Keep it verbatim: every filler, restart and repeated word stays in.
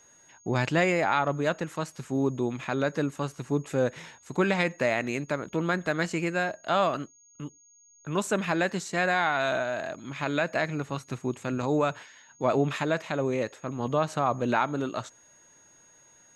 وهتلاقي عربيات الفاست فود ومحلات الفاست فود في في كل حتة. يعني انت طول ما انت ماشي كده، اه ن- نص محلات الشارع آه، محلات اكل فاست فود، فاللي هو و- ومحلات حلويات. فالموضوع صعب، اللي عامل